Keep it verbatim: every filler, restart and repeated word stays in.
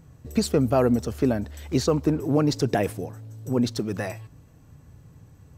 The peaceful environment of Finland is something one needs to die for. One needs to be there.